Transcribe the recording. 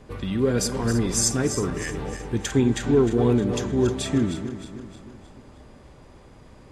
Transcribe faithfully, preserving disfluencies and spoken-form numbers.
The U S Army's Sniper Manual between Tour one and Tour two.